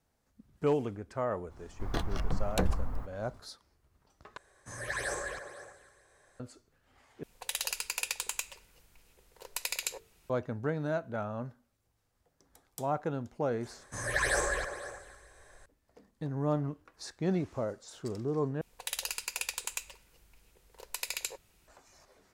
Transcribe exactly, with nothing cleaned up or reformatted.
build a guitar with this. You can do the sides and the backs. So I can bring that down, lock it in place, and run skinny parts through a little nip.